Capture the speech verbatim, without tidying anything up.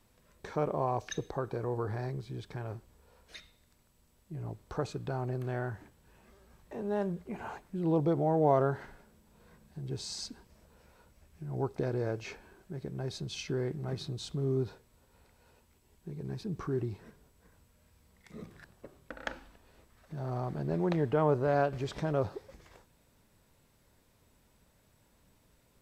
cut off the part that overhangs. You just kind of, you know, press it down in there, and then, you know, use a little bit more water and just, you know, work that edge. Make it nice and straight, nice and smooth. Make it nice and pretty. Um, and then when you're done with that, just kind of